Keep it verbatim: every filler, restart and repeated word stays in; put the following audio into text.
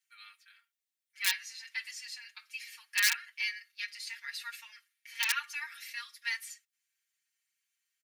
Inderdaad, ja. Ja, het is, het is dus een actieve vulkaan en je hebt dus zeg maar een soort van krater gevuld met